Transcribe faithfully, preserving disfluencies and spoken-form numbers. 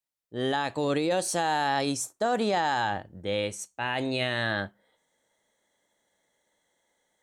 La curiosa historia de España.